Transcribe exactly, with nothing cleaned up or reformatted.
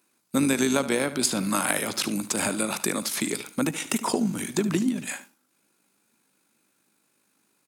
Den där lilla bebisen, nej, jag tror inte heller att det är något fel. Men det, det kommer ju, det blir ju det.